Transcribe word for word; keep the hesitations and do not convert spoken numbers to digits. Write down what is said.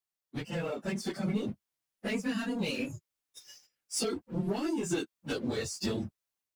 Michaela, thanks for coming in. Thanks for having me. So why is it that we're still